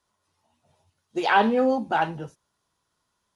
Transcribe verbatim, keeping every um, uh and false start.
The annual Band of